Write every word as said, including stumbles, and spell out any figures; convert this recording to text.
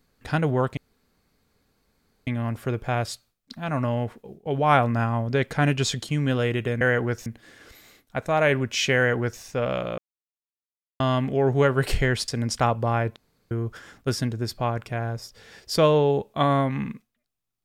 kind of working on for the past, I don't know, a while now. They kind of just accumulated and share it with, I thought I would share it with, uh, um, or whoever cares to and stop by to listen to this podcast. So, um,